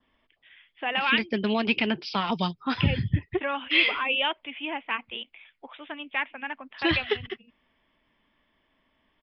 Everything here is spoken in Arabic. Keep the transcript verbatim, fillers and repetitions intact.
فلو حفلة عندك الدموع دي كانت صعبة. كانت رهيبة، عيطت فيها ساعتين، وخصوصا انت عارفة ان انا كنت خارجة من